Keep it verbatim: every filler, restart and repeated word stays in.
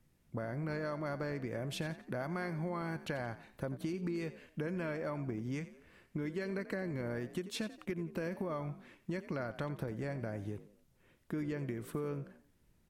Bạn nơi ông Abe bị ám sát đã mang hoa, trà, thậm chí bia đến nơi ông bị giết. Người dân đã ca ngợi chính sách kinh tế của ông, nhất là trong thời gian đại dịch. Cư dân địa phương